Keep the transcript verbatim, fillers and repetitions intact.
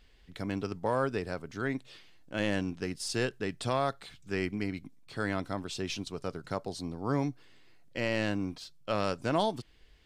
They'd come into the bar, they'd have a drink, and they'd sit, they'd talk, they'd maybe carry on conversations with other couples in the room, and uh, then all of a